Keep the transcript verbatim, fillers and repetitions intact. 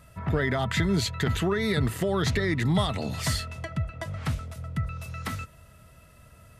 Great options to three and four stage models.